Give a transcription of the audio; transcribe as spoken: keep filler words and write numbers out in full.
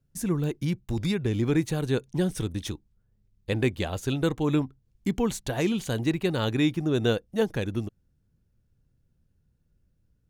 ിലുള്ള ഈ പുതിയ delivery charge ഞാൻ ശ്രദ്ധിച്ചു. എന്റെ ഗ്യാസ് സിലിണ്ടർ പോലും ഇപ്പോൾ സ്റ്റൈലിൽ സഞ്ചരിക്കാൻ ആഗ്രഹിക്കുന്നുവെന്ന് ഞാൻ കരുതുന്നു.